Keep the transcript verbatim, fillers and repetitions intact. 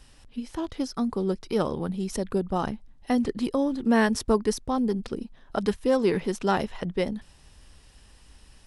He thought his uncle looked ill when he said good-bye, and the old man spoke despondently of the failure his life had been.